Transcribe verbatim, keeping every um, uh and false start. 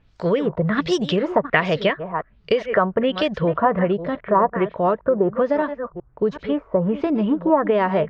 कोई इतना भी गिर सकता है क्या? इस कंपनी के धोखाधड़ी का ट्रैक रिकॉर्ड तो देखो जरा, कुछ भी सही से नहीं किया गया है।